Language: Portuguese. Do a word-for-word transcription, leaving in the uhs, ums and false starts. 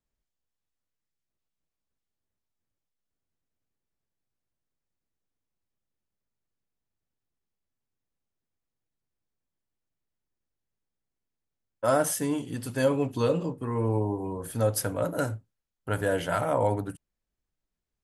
Ah, sim. E tu tem algum plano pro final de semana? Pra viajar ou algo do tipo?